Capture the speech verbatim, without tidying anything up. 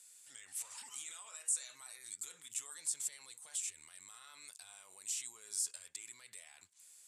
name from? You know, that's uh, my good Jorgensen family question. My mom, uh, when she was uh, dating my dad,